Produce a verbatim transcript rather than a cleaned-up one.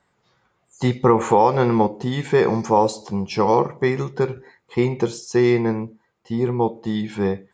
Die profanen Motive umfassten Genrebilder, Kinderszenen, Tiermotive.